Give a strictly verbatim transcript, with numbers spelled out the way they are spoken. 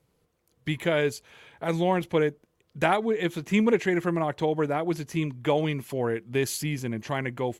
Because, as Lawrence put it, that w- if the team would have traded for him in October, that was a team going for it this season and trying to go